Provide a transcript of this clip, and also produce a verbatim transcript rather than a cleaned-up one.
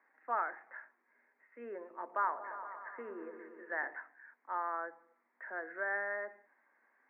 First, seeing about see that uh,